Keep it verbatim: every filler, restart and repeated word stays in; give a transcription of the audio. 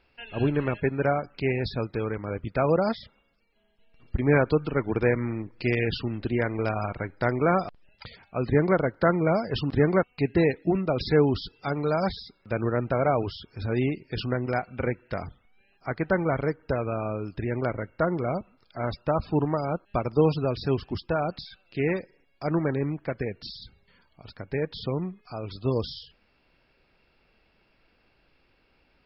Avui anem a aprendre què és el teorema de Pitàgores. Primer de tot recordem què és un triangle rectangle. El triangle rectangle és un triangle que té un dels seus angles de noranta graus, és a dir, és un angle recte. Aquest angle recte del triangle rectangle està format per dos dels seus costats que anomenem catets. Els catets són els dos